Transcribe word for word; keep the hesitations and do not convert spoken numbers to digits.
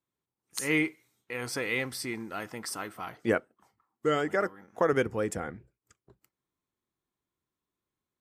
A, I say A M C and I think Sci-Fi. Yep. Well, you got a, quite a bit of playtime.